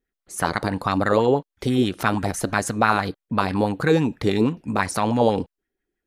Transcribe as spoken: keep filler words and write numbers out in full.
สารพันความรู้ที่ฟังแบบสบายๆบ่ายโมงครึ่งถึงบ่ายสองโมง